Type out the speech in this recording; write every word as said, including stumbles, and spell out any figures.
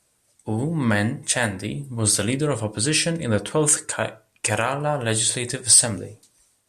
U Men Chandy was the Leader of Opposition in the twelfth Kerala Legislative Assembly.